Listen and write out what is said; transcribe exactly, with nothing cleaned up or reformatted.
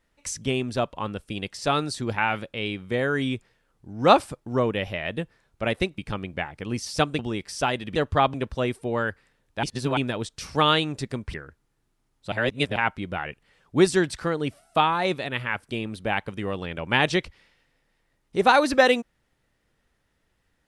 six games up on the Phoenix Suns, who have a very rough road ahead, but I think be coming back. At least something really excited to be. They're probably to play for. That's a team that was trying to compete. So I think they're happy about it. Wizards currently five and a half games back of the Orlando Magic. If I was betting